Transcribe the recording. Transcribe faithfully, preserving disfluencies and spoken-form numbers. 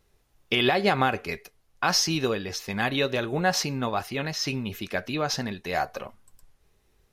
El Haya Market ha sido el escenario de algunas innovaciones significativas en el teatro.